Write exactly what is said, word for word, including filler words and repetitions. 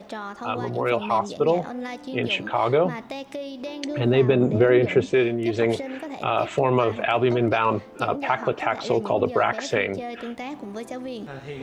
uh, Memorial Hospital in Chicago, and they've been very interested in using a form of albumin-bound uh, paclitaxel called Abraxane.